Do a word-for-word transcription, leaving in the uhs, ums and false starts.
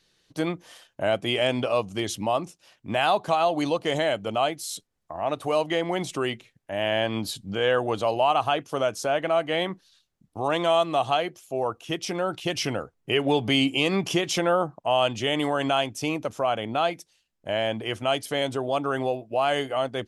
at the end of this month. Now, Kyle, we look ahead. The Knights are on a twelve-game win streak, and there was a lot of hype for that Saginaw game. Bring on the hype for Kitchener, Kitchener. It will be in Kitchener on January nineteenth, a Friday night. And if Knights fans are wondering, well, why aren't they